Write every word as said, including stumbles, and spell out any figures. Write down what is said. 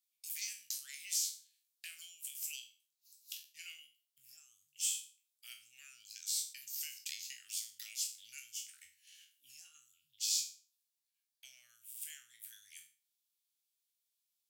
of increase and overflow. You know, words, I've learned this in fifty years of gospel ministry. Words are very, very important.